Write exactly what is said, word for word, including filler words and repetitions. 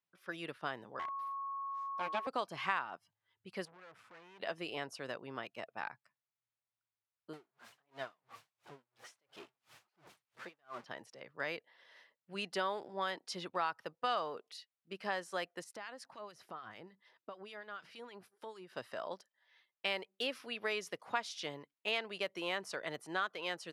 for you to find the words. They're difficult to have because we're afraid of the answer that we might get back. Ooh, I know. Ooh, sticky. Pre-Valentine's Day, right? We don't want to rock the boat because, like, the status quo is fine, but we are not feeling fully fulfilled. And if we raise the question and we get the answer and it's not the answer